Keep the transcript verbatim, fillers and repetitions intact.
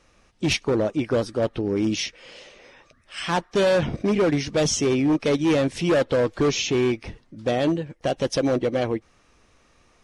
iskola igazgató is. Hát miről is beszéljünk egy ilyen fiatal községben, tehát egyszer mondjam el, hogy